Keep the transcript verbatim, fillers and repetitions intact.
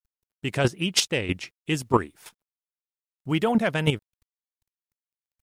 because each stage is brief. We don't have any